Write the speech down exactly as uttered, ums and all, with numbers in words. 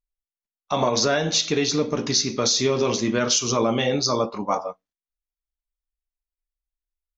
Amb els anys creix la participació dels diversos elements a la trobada.